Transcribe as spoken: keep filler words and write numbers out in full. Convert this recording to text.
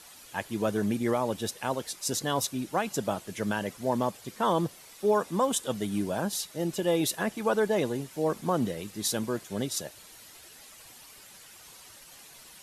AccuWeather meteorologist Alex Sosnowski writes about the dramatic warm-up to come for most of the U S in today's AccuWeather Daily for Monday, December twenty-sixth.